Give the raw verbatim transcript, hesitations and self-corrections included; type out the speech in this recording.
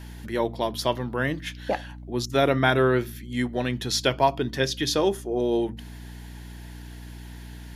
B L Club Southern Branch. Yeah. Was that a matter of you wanting to step up and test yourself, or